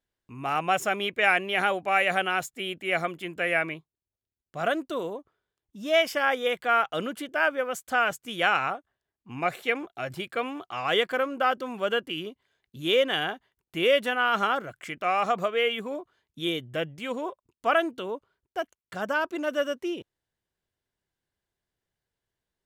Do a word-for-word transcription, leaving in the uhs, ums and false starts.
मम समीपे अन्यः उपायः नास्ति इति अहं चिन्तयामि, परन्तु एषा एका अनुचिता व्यवस्था अस्ति या मह्यम् अधिकम् आयकरं दातुं वदति, येन ते जनाः रक्षिताः भवेयुः ये दद्युः परन्तु तत् कदापि न ददति।